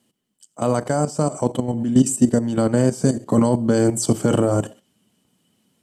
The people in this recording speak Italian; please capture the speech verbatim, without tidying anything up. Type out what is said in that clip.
Alla casa automobilistica milanese conobbe Enzo Ferrari.